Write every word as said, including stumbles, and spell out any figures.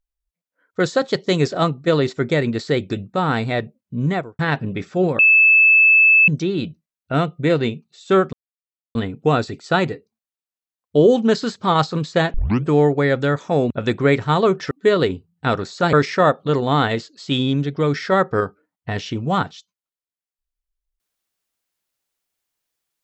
For such a thing as Unc' Billy's forgetting to say goodbye had never happened before. Indeed, Unc' Billy certainly was excited. Old Missus Possum sat in the doorway of their home of the great hollow tree, Billy out of sight. Her sharp little eyes seemed to grow sharper as she watched.